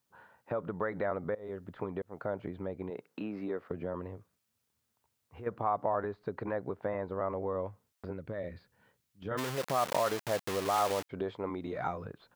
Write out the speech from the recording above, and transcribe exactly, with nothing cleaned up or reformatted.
helped to break down the barriers between different countries, making it easier for Germany hip-hop artists to connect with fans around the world. In the past, German hip-hop artists had to rely on traditional media outlets,